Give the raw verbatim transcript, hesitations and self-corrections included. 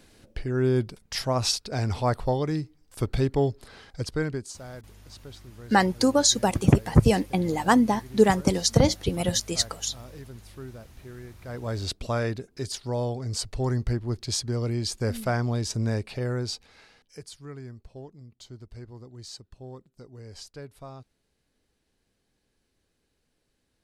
Period, trust and high quality for people. It's been a bit sad, especially recently. Mantuvo su participación en la banda durante los tres primeros discos. Even through that period, Gateways has played its role in supporting people with disabilities, their families and their carers. It's really important to the people that we support that we're steadfast.